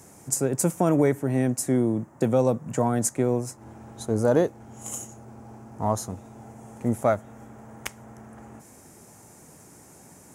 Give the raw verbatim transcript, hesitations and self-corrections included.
It's a, it's a fun way for him to develop drawing skills. So is that it? Awesome. Give me five.